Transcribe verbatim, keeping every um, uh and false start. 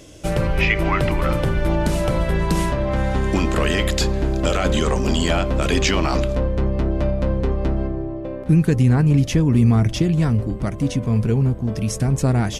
și cultură. Un proiect Radio România Regional. Încă din anii liceului, Marcel Iancu participă împreună cu Tristan Țaraș